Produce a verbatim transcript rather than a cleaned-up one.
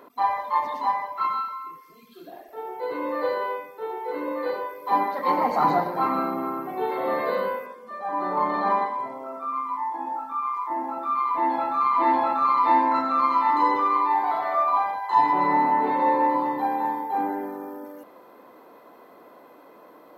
这边太小声了。